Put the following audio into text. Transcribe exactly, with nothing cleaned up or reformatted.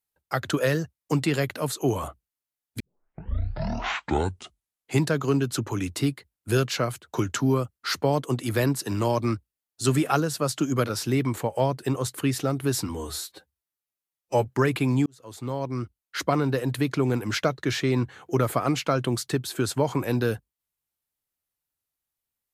Aktuell und direkt aufs Ohr. Stadt. Hintergründe zu Politik, Wirtschaft, Kultur, Sport und Events im Norden sowie alles, was du über das Leben vor Ort in Ostfriesland wissen musst. Ob Breaking News aus Norden, spannende Entwicklungen im Stadtgeschehen oder Veranstaltungstipps fürs Wochenende,